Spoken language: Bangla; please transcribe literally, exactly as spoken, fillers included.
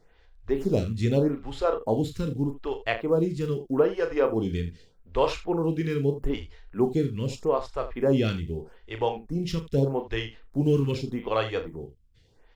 দেখিলাম জেনারেল বুসার অবস্থার গুরুত্ব একেবারেই যেন উড়াইয়া দিয়া বলিলেন, দশ পনেরো দিনের মধ্যেই লোকের নষ্ট আস্থা ফিরাইয়া আনিব এবং তিন সপ্তাহের মধ্যেই পুনর্বসতি করাইয়া দিব।